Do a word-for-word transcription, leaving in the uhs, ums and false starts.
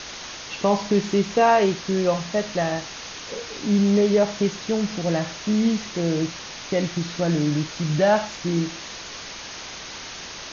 Je pense que c'est ça et que en fait la, une meilleure question pour l'artiste, euh, quel que soit le, le type d'art, c'est